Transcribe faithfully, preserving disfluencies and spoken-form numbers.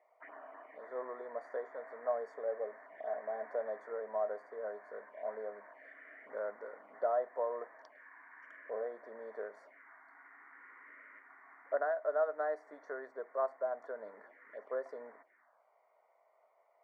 Zulu Lima station, the noise level, and my antenna is very modest here. It's a, only a, the, the dipole for eighty meters. Another nice feature is the passband tuning. By pressing